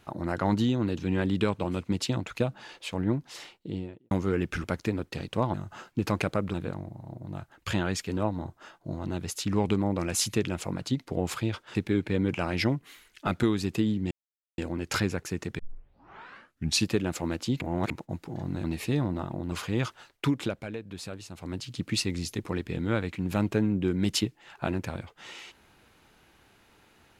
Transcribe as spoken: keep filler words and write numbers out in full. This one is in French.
On a grandi, on est devenu un leader dans notre métier, en tout cas, sur Lyon. Et on veut aller plus impacter notre territoire. En étant capable, de, on a pris un risque énorme. On a investi lourdement dans la cité de l'informatique pour offrir T P E P M E de la région, un peu aux E T I, mais on est très axé T P E. Une cité de l'informatique, en, en, en effet, on a on offrir toute la palette de services informatiques qui puissent exister pour les P M E avec une vingtaine de métiers à l'intérieur.